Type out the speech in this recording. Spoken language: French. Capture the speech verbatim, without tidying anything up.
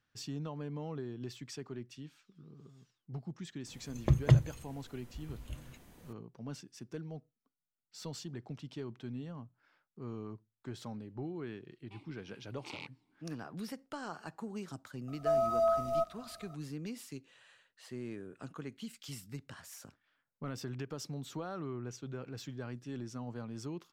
Si énormément les, les succès collectifs, le, beaucoup plus que les succès individuels, la performance collective, euh, pour moi, c'est, c'est tellement sensible et compliqué à obtenir euh, que c'en est beau, et, et du coup, j'a, j'adore ça. Oui. Voilà. Vous n'êtes pas à courir après une médaille ou après une victoire. Ce que vous aimez, c'est, c'est un collectif qui se dépasse. Voilà, c'est le dépassement de soi, le, la, la solidarité les uns envers les autres.